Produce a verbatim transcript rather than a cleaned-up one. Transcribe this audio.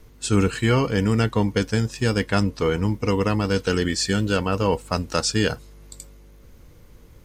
Surgió en una competencia de canto en un programa de televisión llamado "Fantasía".